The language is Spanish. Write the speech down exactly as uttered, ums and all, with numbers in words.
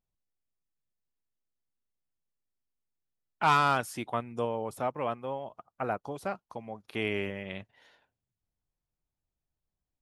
Ah, sí, cuando estaba probando a la cosa, como que